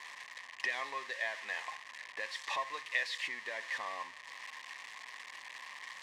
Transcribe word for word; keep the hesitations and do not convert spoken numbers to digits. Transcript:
Download the app now. That's public S Q dot com.